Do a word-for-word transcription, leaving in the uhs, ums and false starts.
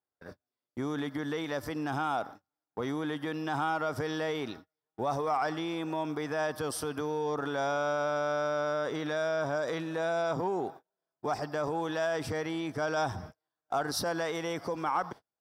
يولج الليل في النهار ويولج النهار في الليل وهو عليم بذات الصدور لا إله إلا هو وحده لا شريك له أرسل إليكم عبد